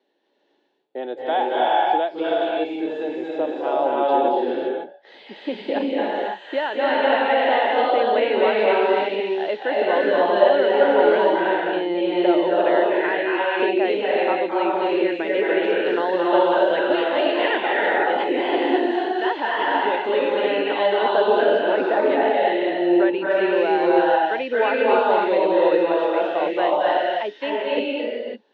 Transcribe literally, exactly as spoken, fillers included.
And it's back. So that means this isn't somehow legitimate. yeah. yeah. Yeah, no, I know. I felt the same way watching. Uh, first of all, the Taylor home run in the opener, I think I probably scared my neighbors, and all of a sudden I was like, wait, I care about this again. That happened quickly, and all of a sudden I was right back in it and ready to, uh, ready to watch baseball the way that we always watch baseball. But I think